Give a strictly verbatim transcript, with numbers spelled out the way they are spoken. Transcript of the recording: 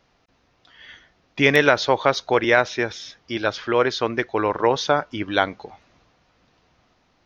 Tiene las hojas coriáceas y las flores son de color rosa y blanco.